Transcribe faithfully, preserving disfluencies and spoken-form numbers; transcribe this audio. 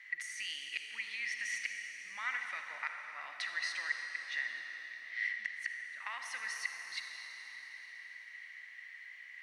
Let's see, if we use the monofocal I O L to restore vision, this also assumes